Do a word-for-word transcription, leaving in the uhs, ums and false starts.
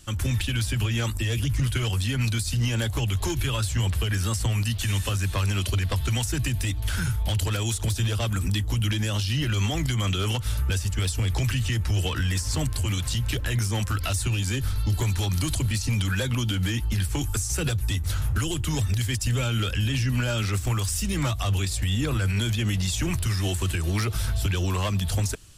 Un pompier de Sévrien et agriculteurs viennent de signer un accord de coopération après les incendies qui n'ont pas épargné notre département cet été. Entre la hausse considérable des coûts de l'énergie et le manque de main-d'œuvre, la situation est compliquée pour les centres nautiques, exemple à Cerisay ou comme pour d'autres piscines de l'Aglo de Baie, il faut s'adapter. Le retour du festival Les Jumelages font leur cinéma à Bressuire. La neuvième édition, toujours au fauteuil rouge, se déroulera du trente-sept